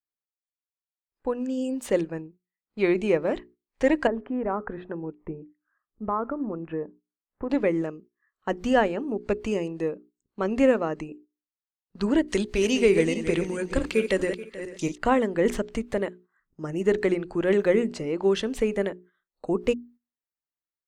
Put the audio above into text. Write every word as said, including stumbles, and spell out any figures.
பொன்னியின் செல்வன். எழுதியவர் திரு கல்கி ரா கிருஷ்ணமூர்த்தி. பாகம் ஒன்று. புதுவெள்ளம். அத்தியாயம் முப்பத்தி ஐந்து. மந்திரவாதி. தூரத்தில் பேரிகைகளின் பெருமுழக்கம் கேட்டது. எக்காலங்கள் சப்தித்தன. மனிதர்களின் குரல்கள் ஜெயகோஷம் செய்தன. கோட்டை